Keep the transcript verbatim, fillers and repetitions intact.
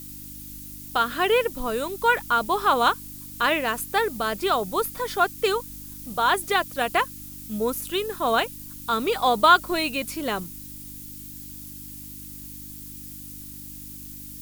পাহাড়ের ভয়ঙ্কর আবহাওয়া আর রাস্তার বাজে অবস্থা সত্ত্বেও বাস যাত্রাটা মসৃণ হওয়ায় আমি অবাক হয়ে গেছিলাম!